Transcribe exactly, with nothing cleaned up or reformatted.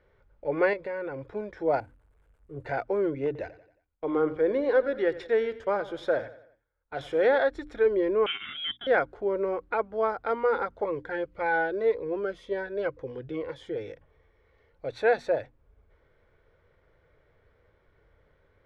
ɔman Ghana mpuntuo a nka onwie da. Ɔmanpanin abediakyerɛ yi toa so sɛ asɔeɛ atitire mmienu a yakuo no aboa ama akɔnkan paa ne nwomasua ne apɔmuden asoɛyɛ. Ɔkyerɛ sɛ